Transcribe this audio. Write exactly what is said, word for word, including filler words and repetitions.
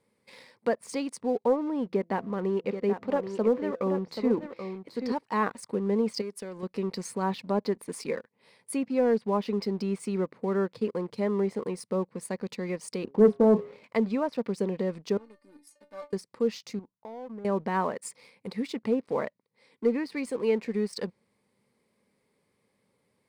But states will only get that money if they put up some of their own too. It's a tough ask when many states are looking to slash budgets this year. C P R's Washington, D C reporter Caitlin Kim recently spoke with Secretary of State Griswold and U S Representative Joe Neguse about this push to all-mail ballots and who should pay for it. Neguse recently introduced a